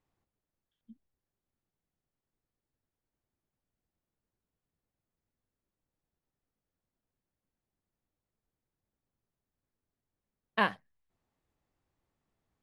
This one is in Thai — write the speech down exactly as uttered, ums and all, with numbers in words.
อ่ะ